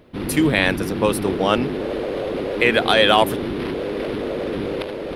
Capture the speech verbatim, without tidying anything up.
two hands as opposed to one, it, it offers